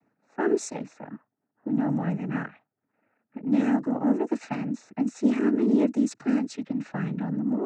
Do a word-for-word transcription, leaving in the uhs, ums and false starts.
Photosafer, who know more than I. But now go over the fence and see how many of these plants you can find on the moor.